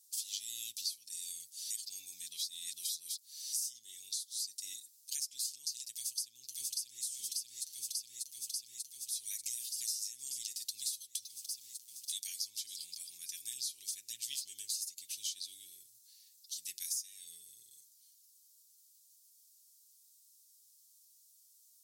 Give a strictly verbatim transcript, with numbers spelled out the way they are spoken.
figé, et puis sur des euh, si, mais on, c'était presque le silence, il n'était pas forcément pas forcément pas forcément pas forcément pas forcément sur la guerre précisément, il était tombé sur tout. Et par exemple chez mes grands-parents maternels sur le fait d'être juif, mais même si c'était quelque chose chez eux euh, qui dépassait euh,